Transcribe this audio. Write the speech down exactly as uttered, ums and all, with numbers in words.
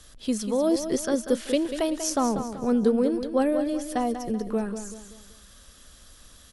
His voice is as the faint, faint sound when the wind wearily sighs in the grass.